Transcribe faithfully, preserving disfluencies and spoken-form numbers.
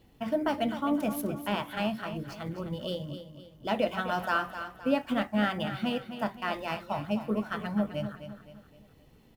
ขึ้นไปเป็นห้องเจ็ดศูนย์แปดให้ค่ะอยู่ชั้นบนนี้เองแล้วเดี๋ยวทางเราจะเรียกพนักงานเนี่ยให้จัดการย้ายของให้คุณลูกค้าทั้งหมดเลยค่ะ